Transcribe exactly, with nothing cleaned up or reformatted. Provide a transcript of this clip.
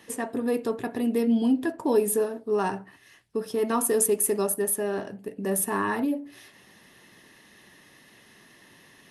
Você aproveitou para aprender muita coisa lá. Porque, nossa, eu sei que você gosta dessa, dessa área.